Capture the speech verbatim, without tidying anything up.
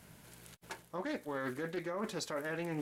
Okay, we're good to go to start adding in